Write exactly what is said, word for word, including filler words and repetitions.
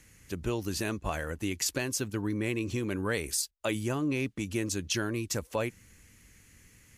To build his empire at the expense of the remaining human race, a young ape begins a journey to fight